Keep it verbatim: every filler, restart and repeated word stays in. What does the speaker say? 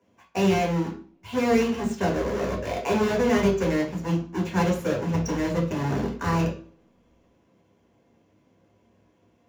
And Perry has struggled a little bit. And the other night at dinner, because we, we try to sit and have dinner as a family, I